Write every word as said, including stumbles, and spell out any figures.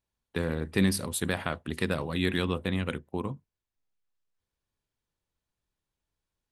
آه، تنس او سباحة قبل كده او اي رياضة تانية غير الكورة؟